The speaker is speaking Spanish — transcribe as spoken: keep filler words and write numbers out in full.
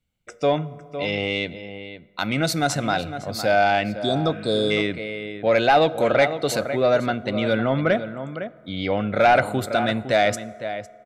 Eh, a mí no se me hace mal, o sea, entiendo que por el lado correcto se pudo haber mantenido el nombre y honrar justamente a este